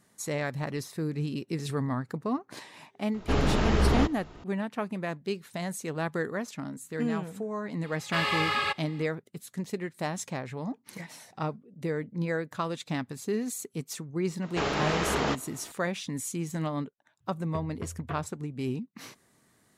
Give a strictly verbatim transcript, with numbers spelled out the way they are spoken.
say I've had his food, he is remarkable. And people should understand that we're not talking about big, fancy, elaborate restaurants. There are mm. now four in the restaurant group, and they're it's considered fast casual. Yes. Uh, they're near college campuses. It's reasonably priced. It's as fresh and seasonal of the moment as can possibly be.